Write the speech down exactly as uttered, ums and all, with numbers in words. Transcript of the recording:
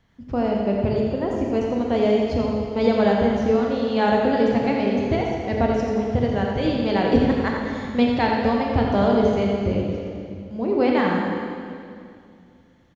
Pues ver películas y pues como te había dicho, me llamó la atención y ahora con la lista que me diste, me pareció muy interesante y me la vi. Me encantó, me encantó Adolescente. Muy buena.